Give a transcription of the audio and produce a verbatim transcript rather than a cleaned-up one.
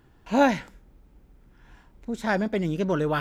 เฮ้ยผู้ชายไม่เป็นอย่างนี้กันหมดเลยวะ